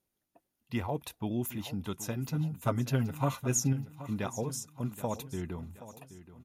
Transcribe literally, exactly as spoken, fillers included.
Die hauptberuflichen Dozenten vermitteln Fachwissen in der Aus- und Fortbildung.